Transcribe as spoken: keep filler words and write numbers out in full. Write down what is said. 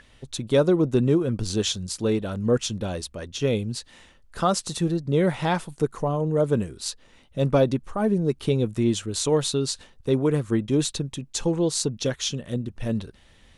together with the new impositions laid on merchandise by James, constituted near half of the crown revenues, and by depriving the king of these resources, they would have reduced him to total subjection and dependence.